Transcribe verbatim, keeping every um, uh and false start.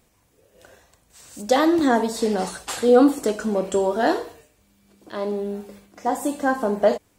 Dann habe ich hier noch Triumph der Commodore, ein Klassiker von Böttcher.